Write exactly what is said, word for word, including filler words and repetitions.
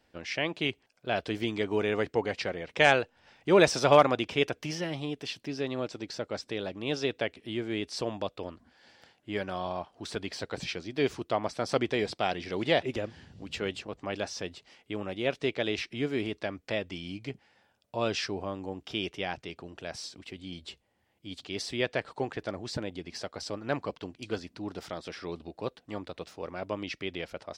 senki. Lehet, hogy Vingegaardért vagy Pogačarért kell. Jó lesz ez a harmadik hét, a tizenhét és a tizennyolcadik szakasz tényleg nézzétek. Jövő hét szombaton jön a huszadik szakasz is az időfutam, aztán Szabi, te jössz Párizsra, ugye? Igen. Úgyhogy ott majd lesz egy jó nagy értékelés. Jövő héten pedig alsó hangon két játékunk lesz, úgyhogy így, így készüljetek. Konkrétan a huszonegyedik szakaszon nem kaptunk igazi Tour de France-os roadbookot, nyomtatott formában, mi is pé dé ef-et használunk.